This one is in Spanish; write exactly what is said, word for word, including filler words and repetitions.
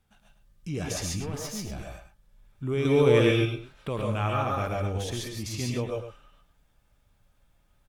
Y así lo hacía. Luego él tornaba a dar voces diciendo: